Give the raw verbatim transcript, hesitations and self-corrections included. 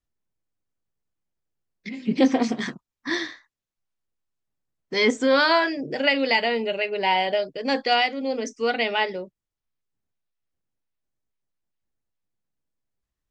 Estuvo regularón, regularón. No, te voy a dar uno, no estuvo re malo.